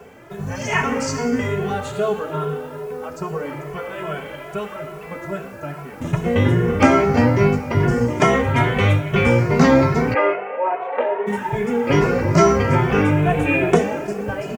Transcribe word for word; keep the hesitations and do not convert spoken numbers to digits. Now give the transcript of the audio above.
Watched Dover on October eighth. But anyway, Dover McClinton, thank you. Watch